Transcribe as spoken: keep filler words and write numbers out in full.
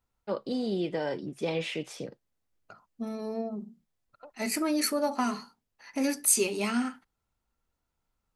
有意义的一件事情。嗯，哎，这么一说的话，那就是解压。